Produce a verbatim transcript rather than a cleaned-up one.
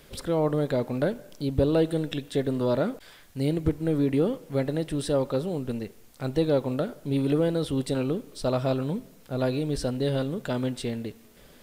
Subscribe అవడమే కాకుండా ఈ bell icon click చేయడం ద్వారా నేను పెట్టిన వీడియో వెంటనే చూసే అవకాశం ఉంటుంది. అంతేకాకుండా మీ విలువైన సూచనలు, సలహాలను అలాగే మీ సందేహాలను కామెంట్ చేయండి.